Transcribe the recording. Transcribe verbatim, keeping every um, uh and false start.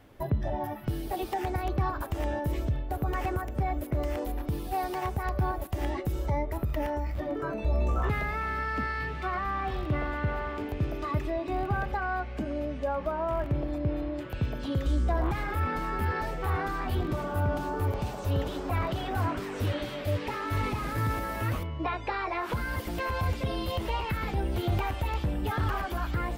取り留めないトーク、どこまでも続く、さよならさ孤独、動く何回なパズルを解くように、きっと何回も知りたいを知るから、だから本当に出歩き出せ、今日も明